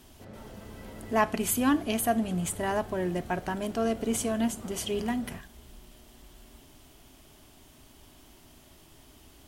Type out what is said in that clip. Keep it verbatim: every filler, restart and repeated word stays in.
La prisión es administrada por el Departamento de Prisiones de Sri Lanka.